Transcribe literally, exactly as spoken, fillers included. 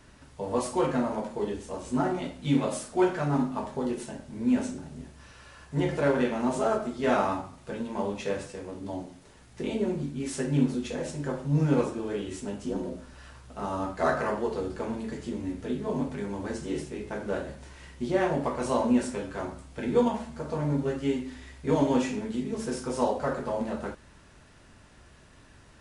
Во сколько нам обходится знание и во сколько нам обходится незнание. Некоторое время назад я принимал участие в одном тренинге, и с одним из участников мы разговорились на тему, как работают коммуникативные приемы, приемы воздействия и так далее. Я ему показал несколько приемов, которыми владею, и он очень удивился и сказал, как это у меня так.